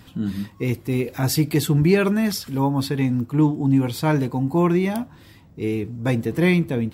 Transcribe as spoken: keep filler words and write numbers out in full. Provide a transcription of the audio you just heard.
Uh-huh. Este, así que es un viernes, lo vamos a hacer en Club Universal de Concordia, eh, veinte treinta,